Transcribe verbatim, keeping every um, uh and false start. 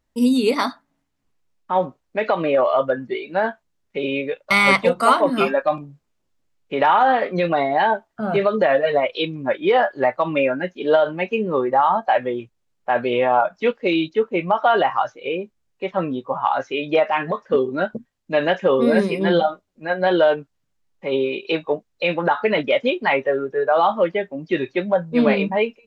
Cái gì hả? Không, mấy con mèo ở bệnh viện á, thì hồi À, ủa trước có có câu hả? chuyện là con, thì đó, nhưng mà á, cái Ờ. vấn đề đây là em nghĩ á, là con mèo nó chỉ lên mấy cái người đó tại vì tại vì ờ, trước khi trước khi mất á, là họ sẽ, cái thân nhiệt của họ sẽ gia tăng bất thường á, nên nó thường nó Ừ, sẽ nó ừ. lên nó nó lên. Thì em cũng em cũng đọc cái này, giả thiết này từ từ đâu đó thôi chứ cũng chưa được chứng minh, nhưng mà em Ừ. thấy